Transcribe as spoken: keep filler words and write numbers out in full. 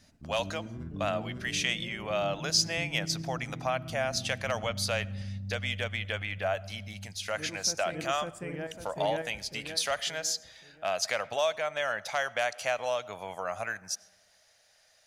welcome. Uh, we appreciate you uh, listening and supporting the podcast. Check out our website, w w w dot the deconstructionist dot com, for all things deconstructionist. Uh, it's got our blog on there, our entire back catalog of over one hundred